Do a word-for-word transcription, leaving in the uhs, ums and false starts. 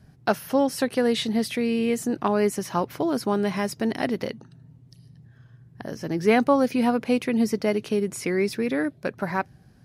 A full circulation history isn't always as helpful as one that has been edited. As an example, if you have a patron who's a dedicated series reader, but perhaps